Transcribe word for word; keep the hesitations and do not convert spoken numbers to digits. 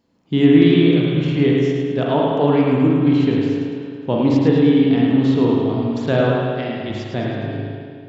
He really appreciates the outpouring good wishes for Mister Lee and also for himself and his family.